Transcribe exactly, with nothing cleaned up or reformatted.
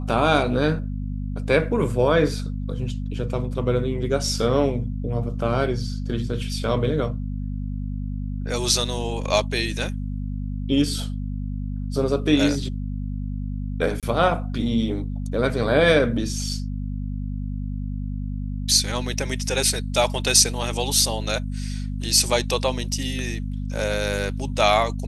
Avatar, né? Até por voz, a gente já estava trabalhando em ligação com avatares, inteligência artificial, bem legal. É usando a API, né? Isso. Usando as É. A P Is de é, V A P, Eleven Labs. Isso realmente é muito interessante. Está acontecendo uma revolução, né? E isso vai totalmente é, mudar